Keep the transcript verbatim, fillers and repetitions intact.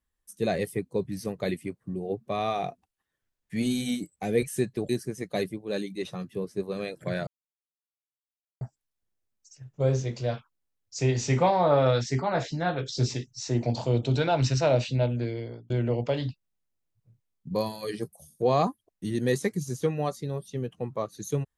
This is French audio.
C'était la F A Cup, ils sont qualifiés pour l'Europa. Puis, avec cette tournée, que c'est qualifié pour la Ligue des Champions. C'est vraiment incroyable. Ouais, c'est clair. C'est c'est quand, euh, c'est quand la finale? Parce que c'est c'est contre Tottenham, c'est ça la finale de, de l'Europa League. Bon, je crois, mais c'est que c'est ce mois, sinon, si je ne me trompe pas. C'est ce